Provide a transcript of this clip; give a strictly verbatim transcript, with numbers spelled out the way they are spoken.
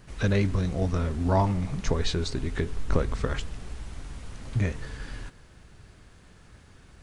enabling all the wrong choices that you could click first. Okay.